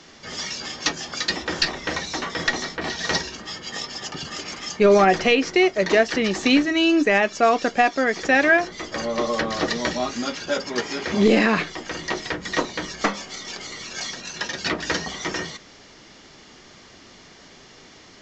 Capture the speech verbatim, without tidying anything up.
You'll want to taste it, adjust any seasonings, add salt or pepper, et cetera. Uh, you don't want much pepper with this one? Yeah.